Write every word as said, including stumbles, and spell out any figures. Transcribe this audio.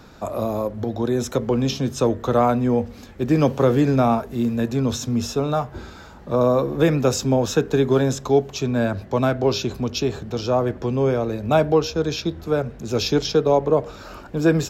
Bogorenska bolnišnica v Kranju edino pravilna in edino smiselna. Vem, da smo vse tri gorenske občine po najboljših močeh državi ponujali najboljše rešitve za širše dobro. In zdaj mislim,